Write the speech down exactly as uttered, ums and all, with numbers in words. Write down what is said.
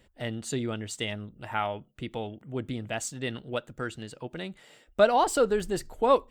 And so you understand how people would be invested in what the person is opening. But also there's this quote